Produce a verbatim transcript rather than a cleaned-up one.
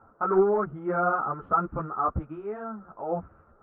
Hallo, hier am Stand von R P G auf